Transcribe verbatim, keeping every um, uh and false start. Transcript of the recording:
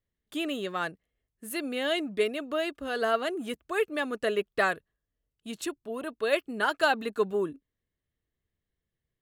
کِنہٕ یوان ز میٛٲنۍ بیٚنہ بٲے پھٔہلاون یتھ پٲٹھۍ مےٚ متعلق ٹر۔ یہ چھ پوٗرٕ پٲٹھۍ ناقابل قبول۔